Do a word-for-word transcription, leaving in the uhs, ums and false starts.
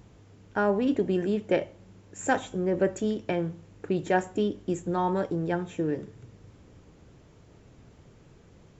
are we to believe that such naivety and prejudice is normal in young children